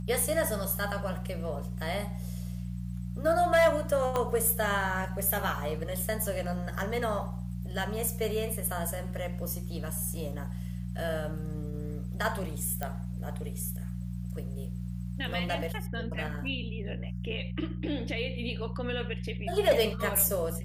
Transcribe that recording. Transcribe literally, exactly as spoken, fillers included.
Io a Siena sono stata qualche volta, eh. Non ho mai avuto questa, questa vibe, nel senso che non, almeno la mia esperienza è stata sempre positiva a Siena, um, da turista, da turista, quindi no, non ma in realtà sono tranquilli, non è che cioè io ti dico come lo percepisco. Li vedo incazzosi.